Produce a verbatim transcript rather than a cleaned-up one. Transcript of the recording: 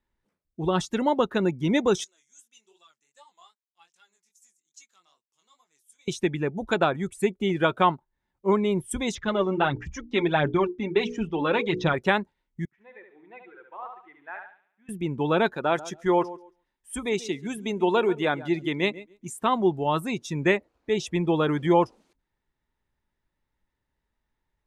Ulaştırma Bakanı gemi başına yüz bin dolar dedi ama alternatifsiz iki kanal Panama ve Süveyş'te bile bu kadar yüksek değil rakam. Örneğin Süveyş kanalından küçük gemiler dört bin beş yüz dolara geçerken yüküne ve boyuna göre bazı gemiler yüz bin dolara kadar çıkıyor. Süveyş'e yüz bin dolar ödeyen bir gemi İstanbul Boğazı için de beş bin dolar ödüyor.